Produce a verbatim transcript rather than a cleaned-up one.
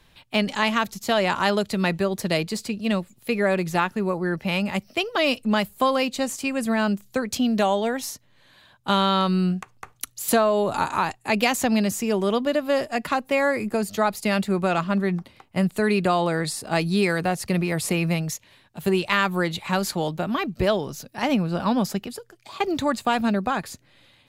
And I have to tell you, I looked at my bill today just to, you know, figure out exactly what we were paying. I think my, my full H S T was around thirteen dollars. Um, so I, I guess I'm going to see a little bit of a, a cut there. It goes drops down to about one hundred thirty dollars a year. That's going to be our savings for the average household. But my bills, I think it was almost like it was heading towards five hundred bucks.